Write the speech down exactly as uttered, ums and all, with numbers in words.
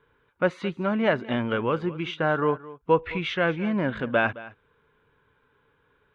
و سیگنالی از انقباض بیشتر رو با پیشروی نرخ بهره